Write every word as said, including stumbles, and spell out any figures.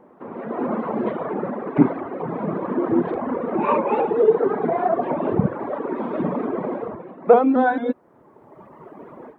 فمن